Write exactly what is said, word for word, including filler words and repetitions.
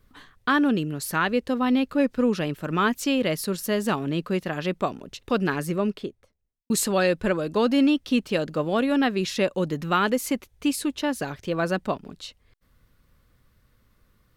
Anonimno savjetovanje koje pruža informacije i resurse za one koji traže pomoć, pod nazivom Kit. U svojoj prvoj godini Kit je odgovorio na više od dvadeset tisuća zahtjeva za pomoć.